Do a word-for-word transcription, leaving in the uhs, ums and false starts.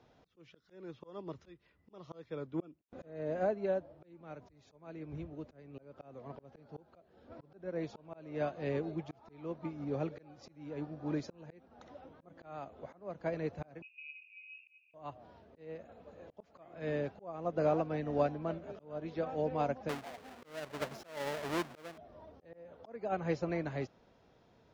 soo shaqeynayso oo martay marxalado kala duwan aad iyo aad bay maaragtay Soomaaliya muhiim ugu tahay in laga qaado cunaqabataynta hubka muddo dheer ay Soomaaliya ugu jirtay lobby iyo halgan sidii ay ugu guuleysan lahayd marka waxaan u arkaa inay tahay arrin ah qofka kuwa aan la dagaalamayno waa niman khawaarija oo maaragtay argagaxiso oo awood badan qoriga aan haysanayna haysan